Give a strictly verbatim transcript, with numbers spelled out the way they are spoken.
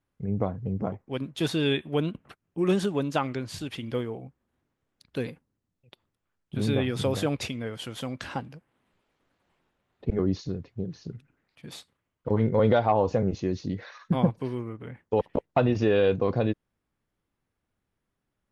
明白明白。文就是文，无论是文章跟视频都有，对，就明是有时候是白明白，用听的，有时候是用看的，挺有意思的，挺有意思的。确实。我应我应该好好向你学习，哦，不不不不，看一些多看一